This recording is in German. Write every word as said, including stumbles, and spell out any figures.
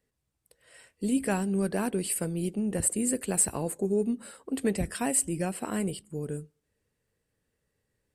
Liga nur dadurch vermieden, dass diese Klasse aufgehoben und mit der Kreisliga vereinigt wurde.